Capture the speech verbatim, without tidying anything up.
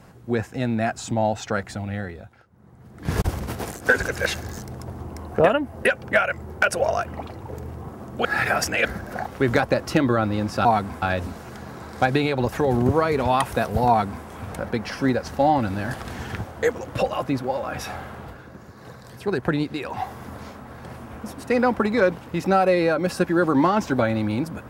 within that small strike zone area. There's a good fish. Got him? Yep, got him. That's a walleye. What snake? We've got that timber on the inside. By being able to throw right off that log, that big tree that's fallen in there, able to pull out these walleyes. It's really a pretty neat deal. He's staying down pretty good. He's not a uh, Mississippi River monster by any means, but